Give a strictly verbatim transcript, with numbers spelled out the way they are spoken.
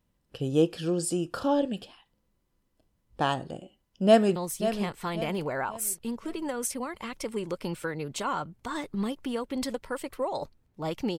که یک روزی کار میکرد. بله. Nemi- you can't find anywhere else, including those who aren't actively looking for a new job, but might be open to the perfect role, like me.